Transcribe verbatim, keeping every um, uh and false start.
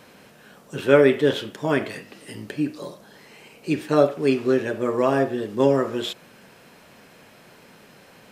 was very disappointed in people. He felt we would have arrived at more of a